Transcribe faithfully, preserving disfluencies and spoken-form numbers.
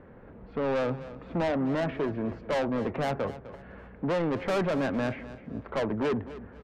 So a small mesh is installed near the cathode. During the charge on that mesh, it's called the grid,